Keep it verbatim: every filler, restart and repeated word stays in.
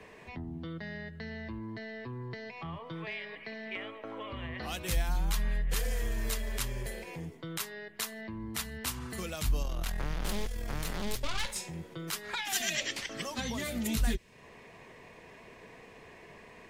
What? Hey!